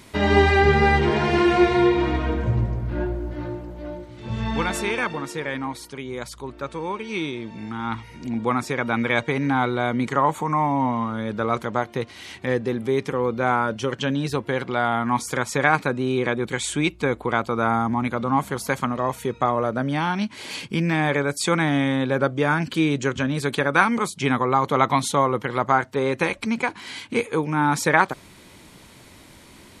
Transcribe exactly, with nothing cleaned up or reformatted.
Buonasera, buonasera ai nostri ascoltatori, una, buonasera da Andrea Penna al microfono e dall'altra parte eh, del vetro da Giorgia Niso per la nostra serata di Radio tre Suite curata da Monica Donofrio, Stefano Roffi e Paola Damiani. In redazione Leda Bianchi, Giorgia Niso, Chiara D'Ambros, Gina Collauto alla console per la parte tecnica e una serata